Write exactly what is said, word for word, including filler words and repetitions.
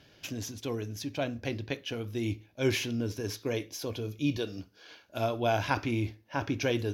innocent stories, who try and paint a picture of the ocean as this great sort of Eden, uh, where happy happy traders